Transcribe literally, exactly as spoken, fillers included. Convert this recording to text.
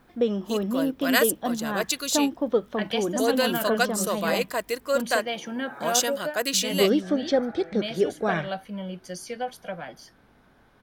Bình hồi ni kinh định ân hòa trong khu vực phòng thủ năm hai nghìn không trăm hai mươi hai với phương châm thiết thực hiệu quả.